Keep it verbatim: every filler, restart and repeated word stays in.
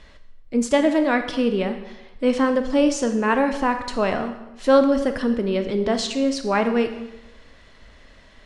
Instead of an Arcadia, they found a place of matter-of-fact toil, filled with a company of industrious, wide-awake